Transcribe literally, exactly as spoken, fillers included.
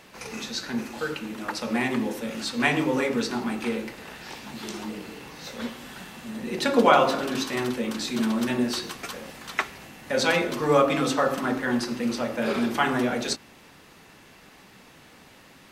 which is kind of quirky, you know, it's a manual thing. So manual labor is not my gig. So it took a while to understand things, you know, and then as, as I grew up, you know, it was hard for my parents and things like that, and then finally I just